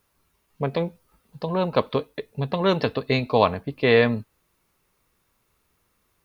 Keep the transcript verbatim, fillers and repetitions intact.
มันต้อง มันต้องเริ่มกับตัว อ มันต้องเริ่มจากตัวเองก่อนน่ะพี่เกม